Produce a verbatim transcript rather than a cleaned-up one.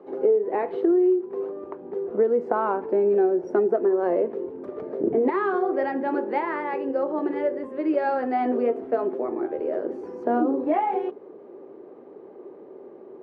is actually really soft and, you know, sums up my life. And now that I'm done with that, I can go home and edit this video, and then we have to film four more videos. So, yay!